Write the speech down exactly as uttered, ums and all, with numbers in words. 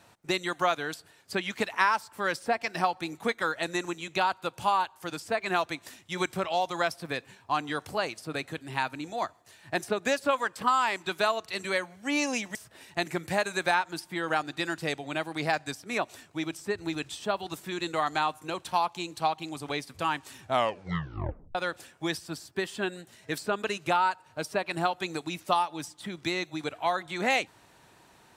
than your brothers, so you could ask for a second helping quicker, and then when you got the pot for the second helping, you would put all the rest of it on your plate so they couldn't have any more. And so this over time developed into a really and competitive atmosphere around the dinner table. Whenever we had this meal, we would sit and we would shovel the food into our mouths. No talking. Talking was a waste of time. Uh, with suspicion. If somebody got a second helping that we thought was too big, we would argue, hey,